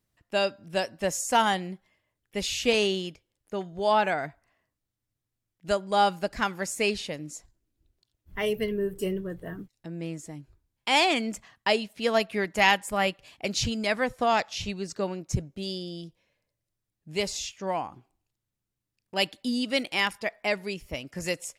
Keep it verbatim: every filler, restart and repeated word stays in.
the the the sun, the shade, the water, the love, the conversations. I even moved in with them. Amazing. And I feel like your dad's like, and she never thought she was going to be this strong. Like even after everything, because it's